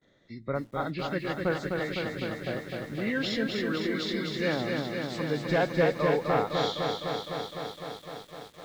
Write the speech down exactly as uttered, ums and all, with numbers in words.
But I'm, I'm just making a clarification. We are simply releasing them from the debt that owe us.